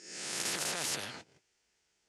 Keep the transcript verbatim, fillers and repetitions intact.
Successor